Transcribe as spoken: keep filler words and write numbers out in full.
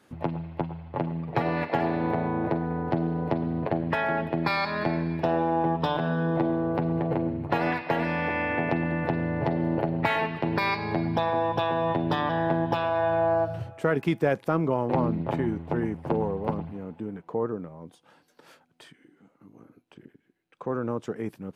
Try to keep that thumb going. One, two, three, four, one. You know, doing the quarter notes. Two, one, two. Quarter notes or eighth notes.